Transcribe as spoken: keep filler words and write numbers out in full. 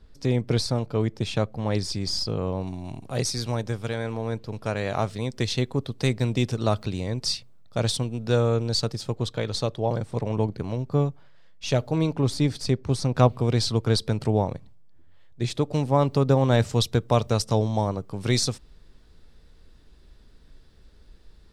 Este impresionant că, uite, și acum ai zis, um, ai zis mai devreme, în momentul în care a venit eșecul, tu te-ai gândit la clienți care sunt de nesatisfăcuți că ai lăsat oameni fără un loc de muncă și acum inclusiv ți-ai pus în cap că vrei să lucrezi pentru oameni. Deci tu cumva întotdeauna ai fost pe partea asta umană, că vrei să